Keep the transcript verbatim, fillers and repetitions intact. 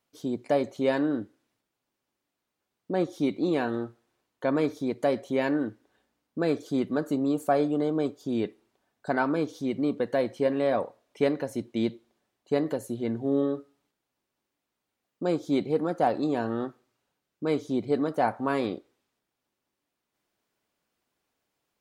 ขีดใต้เทียนไม่ขีดอิหยังก็ไม่ขีดใต้เทียนไม่ขีดมันสิมีไฟอยู่ในไม่ขีดคันเอาไม่ขีดนี่ไปใต้เทียนแล้วเทียนก็สิติดเทียนก็สิเห็นรูไม่ขีดเฮ็ดมาจากอิหยังไม่ขีดเฮ็ดมาจากไม้